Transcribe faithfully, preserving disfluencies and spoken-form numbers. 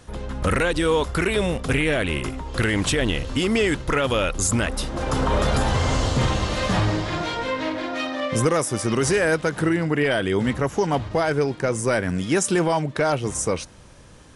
Радио Крым Реалии. Крымчане имеют право знать. Здравствуйте, друзья, это Крым Реалии. У микрофона Павел Казарин. Если вам кажется, что